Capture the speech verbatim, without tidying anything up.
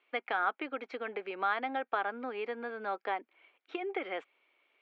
കാപ്പി കുടിച്ചുകൊണ്ട് വിമാനങ്ങൾ പറന്നുയരുന്നത് നോക്കാൻ എന്ത് രസം.